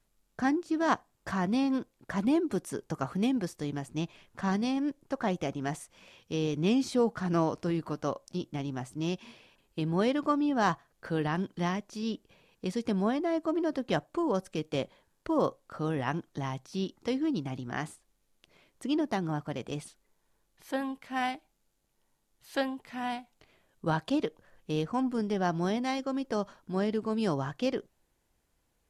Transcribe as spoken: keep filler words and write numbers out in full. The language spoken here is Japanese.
漢字は可燃、可燃物とか不燃物と言いますね。可燃と書いてあります。えー、燃焼可能ということになりますね。えー、燃えるゴミはクランラジ、えー、そして燃えないゴミの時はプーをつけてプークランラジというふうになります。次の単語はこれです。分開、分開、分ける。えー、本文では燃えないゴミと燃えるゴミを分ける